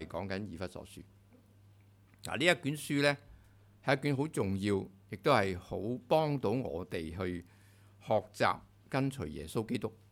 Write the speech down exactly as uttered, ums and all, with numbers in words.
講緊以弗所書。嗱，呢一卷書呢，係一卷好重要，亦都係好幫到我哋去學習跟隨耶穌基督